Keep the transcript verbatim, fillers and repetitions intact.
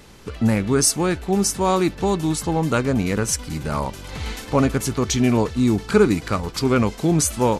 neguje svoje kumstvo, ali pod uslovom da ga nije raskidao. Ponekad se to činilo i u krvi, kao čuveno kumstvo